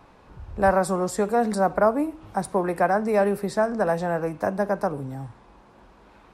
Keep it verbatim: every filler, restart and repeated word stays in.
La resolució que els aprovi es publicarà al Diari Oficial de la Generalitat de Catalunya.